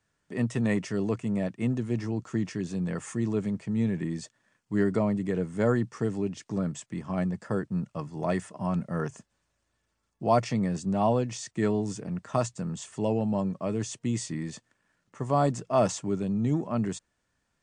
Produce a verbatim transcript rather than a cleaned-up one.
into nature, looking at individual creatures in their free-living communities, we are going to get a very privileged glimpse behind the curtain of life on Earth. Watching as knowledge, skills, and customs flow among other species provides us with a new understanding